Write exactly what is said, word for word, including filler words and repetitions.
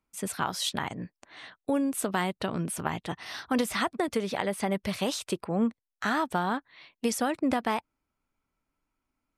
es rausschneiden und so weiter und so weiter. Und es hat natürlich alles seine Berechtigung, aber wir sollten dabei